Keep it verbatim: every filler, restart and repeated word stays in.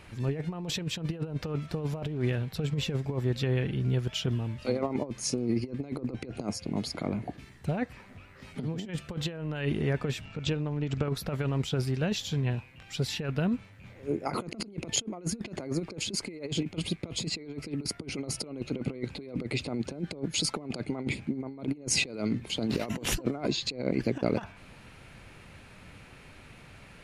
No jak mam osiemdziesiąt jeden, to, to wariuję. Coś mi się w głowie dzieje i nie wytrzymam. To ja mam od jednego do piętnastu mam skalę. Tak? Mhm. Musi mieć podzielne, jakoś podzielną liczbę ustawioną przez ileś, czy nie? Przez siedem? Akurat na to nie patrzyłem, ale zwykle tak, zwykle wszystkie, jeżeli patrzycie, jeżeli ktoś by spojrzał na strony, które projektuje albo jakieś tam ten, to wszystko mam tak, mam, mam margines siedem wszędzie, albo czternaście i tak dalej.